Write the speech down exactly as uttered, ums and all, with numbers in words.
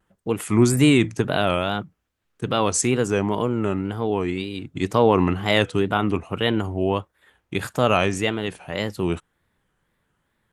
والفلوس دي بتبقى بتبقى وسيلة زي ما قلنا ان هو ي- يطور من حياته ويبقى عنده الحرية ان هو يختار عايز يعمل ايه في حياته.